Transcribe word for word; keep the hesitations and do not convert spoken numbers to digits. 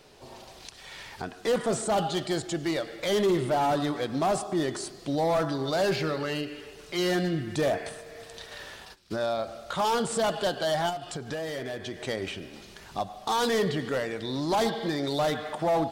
And if a subject is to be of any value, it must be explored leisurely in depth. The concept that they have today in education of unintegrated, lightning-like quotes